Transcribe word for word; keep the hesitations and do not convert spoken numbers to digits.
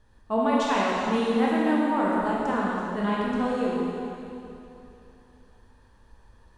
Oh, my child, may you never know more of Black Donald than I can tell you.